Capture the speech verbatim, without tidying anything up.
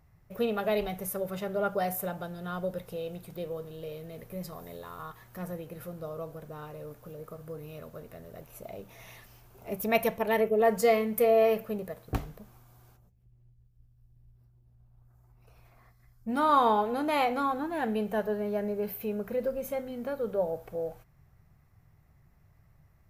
Quindi magari mentre stavo facendo la quest l'abbandonavo perché mi chiudevo nelle, nel, che ne so, nella casa di Grifondoro a guardare, o quella di Corvo Nero, poi dipende da chi sei. E ti metti a parlare con la gente, e quindi perdo tempo. No, non è, no, non è ambientato negli anni del film, credo che sia ambientato dopo.